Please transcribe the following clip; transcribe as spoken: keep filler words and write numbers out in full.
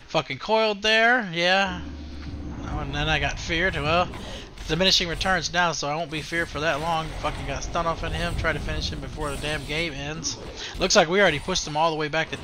Fucking coiled there, yeah. Oh, and then I got feared. Well, diminishing returns now, so I won't be feared for that long. Fucking got stun off on him. Try to finish him before the damn game ends. Looks like we already pushed him all the way back to